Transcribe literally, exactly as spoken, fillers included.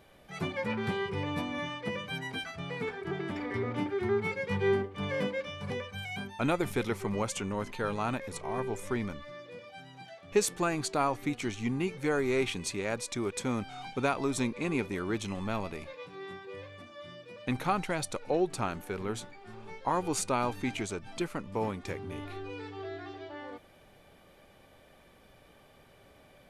Another fiddler from Western North Carolina is Arvil Freeman. His playing style features unique variations he adds to a tune without losing any of the original melody. In contrast to old-time fiddlers, Arvil's style features a different bowing technique.